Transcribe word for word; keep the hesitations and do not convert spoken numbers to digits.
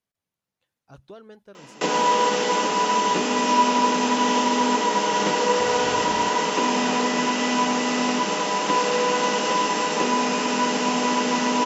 Actualmente reside